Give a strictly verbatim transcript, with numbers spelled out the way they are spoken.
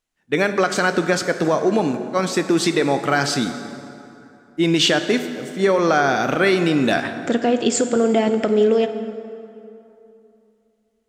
Dengan pelaksana tugas Ketua Umum Konstitusi Demokrasi, Inisiatif Viola Reininda. Terkait isu penundaan pemilu yang